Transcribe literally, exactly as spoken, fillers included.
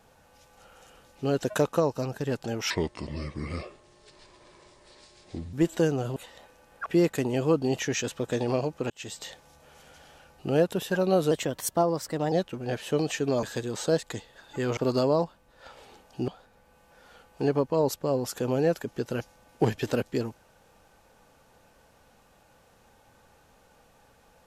Но это какал конкретный ушатанный, бля. Битена, пейка, негод, ничего сейчас пока не могу прочистить. Но это все равно зачет. С павловской монеты у меня все начинало. Ходил с Аськой, я уже продавал. Но мне попалась павловская монетка Петра, ой, Петра Первого.